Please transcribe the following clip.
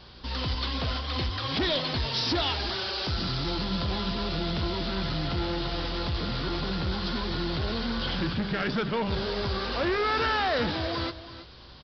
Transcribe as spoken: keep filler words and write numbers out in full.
Hit shot. You guys at home, are you ready?